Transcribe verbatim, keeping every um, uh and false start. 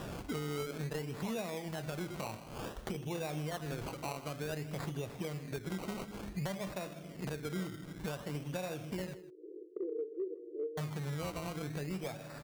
eh, reducida o una tarifa que pueda ayudarles a cambiar esta situación de crisis, vamos a requerir la solicitar al C I E como nueva gama que se diga